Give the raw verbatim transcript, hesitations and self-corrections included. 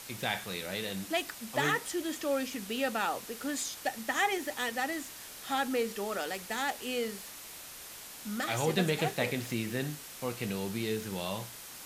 Exactly, right? And like that's I mean, who the story should be about, because th- that is uh, that is Padme's daughter. Like that is massive. I hope they make epic. a second season for Kenobi as well.